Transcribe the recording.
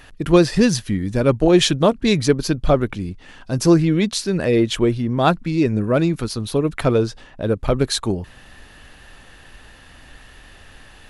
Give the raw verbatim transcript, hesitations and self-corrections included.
It was his view that a boy should not be exhibited publicly until he reached an age where he might be in the running for some sort of colours at a public school.